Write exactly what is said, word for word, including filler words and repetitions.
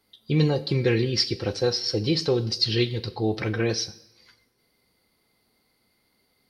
Именно Кимберлийский процесс содействовал достижению такого прогресса.